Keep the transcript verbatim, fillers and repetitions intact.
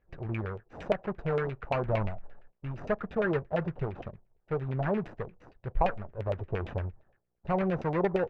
leader, Secretary Cardona, the Secretary of Education for the United States Department of Education, telling us a little bit